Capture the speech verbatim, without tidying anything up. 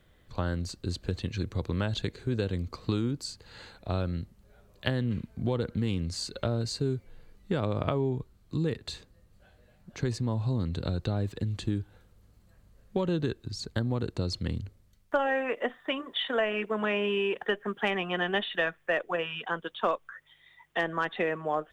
plans is potentially problematic, who that includes, um, and what it means. Uh, so, yeah, I will let Tracy Mulholland uh, dive into what it is and what it does mean. So, essentially, when we did some planning, an initiative that we undertook in my term was